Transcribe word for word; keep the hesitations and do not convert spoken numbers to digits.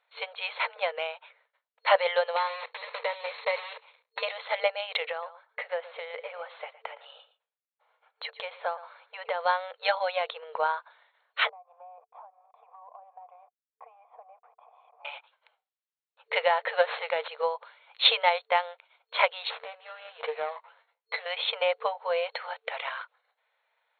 쓴지 삼 년에 바벨론 왕 느부갓네살이 예루살렘에 이르러 그것을 에워쌌더니 주께서 유다 왕 여호야김과 하나님의 전기구 얼마를 그의 손에 붙이시매 그가 그것을 가지고 시날 땅 자기 신의 묘에 이르러 그 신의 보고에 두었더라.